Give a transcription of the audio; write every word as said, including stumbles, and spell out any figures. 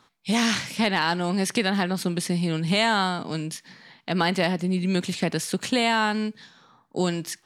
Ja, keine Ahnung. Es geht dann halt noch so ein bisschen hin und her und er meinte, er hatte nie die Möglichkeit, das zu klären und